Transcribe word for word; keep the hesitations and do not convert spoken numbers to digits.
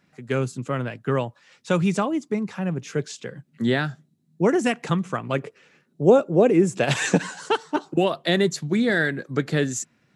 a ghost in front of that girl. So he's always been kind of a trickster. Yeah. Where does that come from? Like, what what is that? Well, and it's weird because